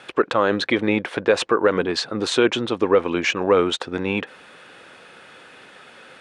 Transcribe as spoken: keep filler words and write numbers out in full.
Desperate times give need for desperate remedies, and the surgeons of the Revolution rose to the need.